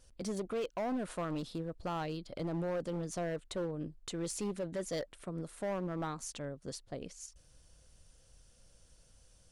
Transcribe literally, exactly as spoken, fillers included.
"It is a great honour for me," he replied, in a more than reserved tone, "to receive a visit from the former master of this place."